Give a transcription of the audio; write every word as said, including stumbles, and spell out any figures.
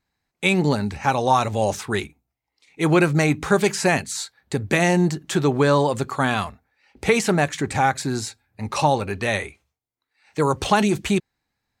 England had a lot of all three. It would have made perfect sense to bend to the will of the crown, pay some extra taxes, and call it a day. There were plenty of people